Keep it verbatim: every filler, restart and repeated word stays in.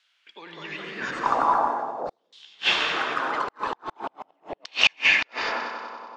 Olivier.